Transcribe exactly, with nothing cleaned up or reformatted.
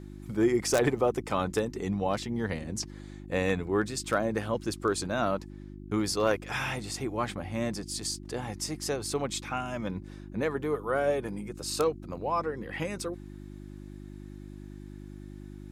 excited about the content in washing your hands, and we're just trying to help this person out who's like, ah, I just hate washing my hands. It's just, ah, it takes so much time, and I never do it right, and you get the soap and the water, and your hands are...